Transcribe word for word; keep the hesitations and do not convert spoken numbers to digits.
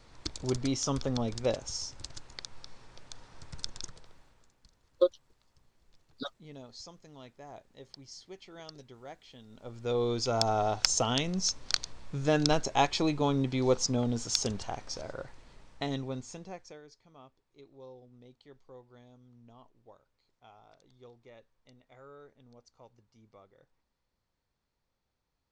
would be something like this. You know, something like that. If we switch around the direction of those uh, signs, then that's actually going to be what's known as a syntax error. And when syntax errors come up, it will make your program not work. Uh, you'll get an error in what's called the debugger.